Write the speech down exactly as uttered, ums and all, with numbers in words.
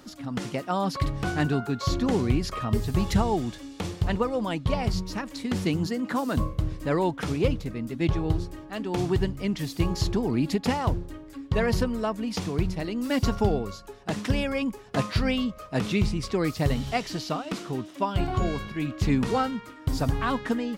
come to get asked, and all good stories come to be told. And where all my guests have two things in common. They're all creative individuals and all with an interesting story to tell. There are some lovely storytelling metaphors, a clearing, a tree, a juicy storytelling exercise called five four three two one, some alchemy,